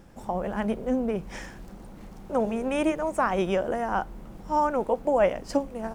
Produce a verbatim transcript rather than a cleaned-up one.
ขอเวลานิดนึงดิหนูมีหนี้ที่ต้องจ่ายอีกเยอะเลยอะพ่อหนูก็ป่วยอะช่วงเนี้ย